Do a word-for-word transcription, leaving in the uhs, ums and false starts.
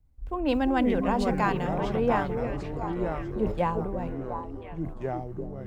พรุ่งนี้มันวันหยุดราชการนะรู้หรือยังหยุดยาวด้วยหยุดยาวด้วย